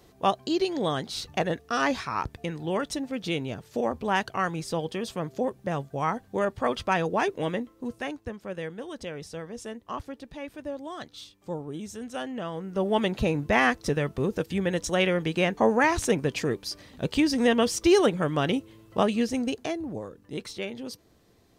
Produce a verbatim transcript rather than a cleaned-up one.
While eating lunch at an I hop in Lorton, Virginia, four black Army soldiers from Fort Belvoir were approached by a white woman who thanked them for their military service and offered to pay for their lunch. For reasons unknown, the woman came back to their booth a few minutes later and began harassing the troops, accusing them of stealing her money while using the N-word. The exchange was